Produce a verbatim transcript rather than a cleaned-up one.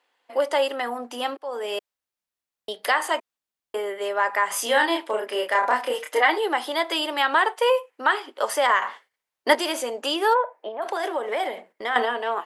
Me cuesta irme un tiempo de mi casa de, de vacaciones porque capaz que extraño. Imagínate irme a Marte, más, o sea, no tiene sentido y no poder volver. No, no, no.